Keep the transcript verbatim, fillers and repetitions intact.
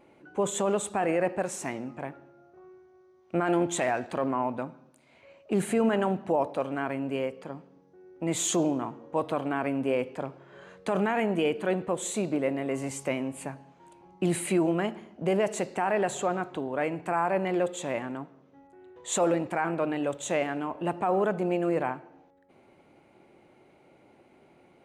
può solo sparire per sempre. Ma non c'è altro modo. Il fiume non può tornare indietro. Nessuno può tornare indietro. Tornare indietro è impossibile nell'esistenza. Il fiume deve accettare la sua natura, entrare nell'oceano. Solo entrando nell'oceano la paura diminuirà.